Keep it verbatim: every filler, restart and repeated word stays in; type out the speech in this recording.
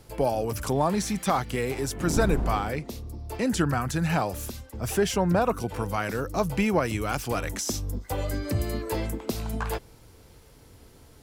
Ball with Kalani Sitake is presented by Intermountain Health, official medical provider of B Y U Athletics.